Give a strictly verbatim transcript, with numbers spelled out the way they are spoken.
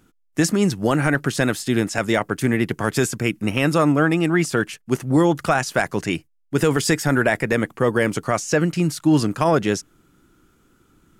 This means one hundred percent of students have the opportunity to participate in hands-on learning and research with world-class faculty. With over six hundred academic programs across seventeen schools and colleges,